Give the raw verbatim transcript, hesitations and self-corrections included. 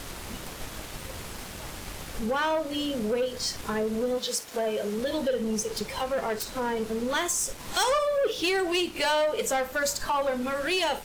While we wait, I will just play a little bit of music to cover our time, unless... Oh, here we go! It's our first caller, Maria